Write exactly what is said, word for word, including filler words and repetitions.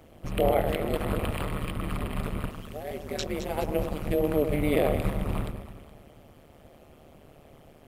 Inspiring, isn't it? It's going to be hard not to film a video.